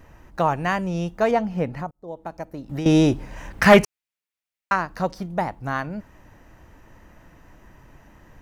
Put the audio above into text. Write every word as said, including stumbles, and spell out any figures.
ก่อนหน้านี้ก็ยังเห็นทำตัวปกติดีใครจะว่าเขาคิดแบบนั้น